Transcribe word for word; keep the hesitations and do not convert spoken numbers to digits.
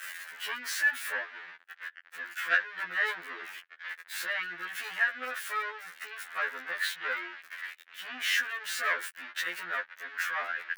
King sent for him, and threatened him angrily, saying that if he had not found the thief by the next day, he should himself be taken up and tried.